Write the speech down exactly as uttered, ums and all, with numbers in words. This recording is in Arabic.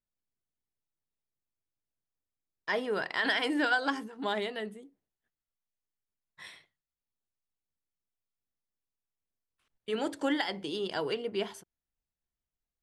ايوه انا عايزه بقى اللحظه معينه دي. بيموت كل قد ايه او ايه اللي بيحصل؟